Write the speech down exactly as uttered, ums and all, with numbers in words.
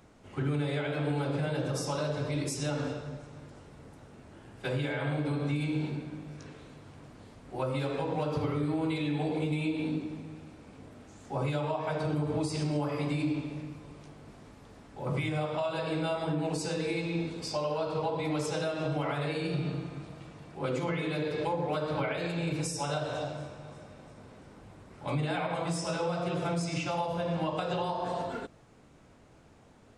كلنا يعلم مكانة الصلاة في الإسلام، فهي عمود الدين، وهي قرة عيون المؤمنين، وهي راحة نفوس الموحدين. وفيها قال إمام المرسلين صلوات ربي وسلامه عليه: وجعلت قرة عيني في الصلاة. ومن أعظم الصلوات الخمس شرفا وقدرا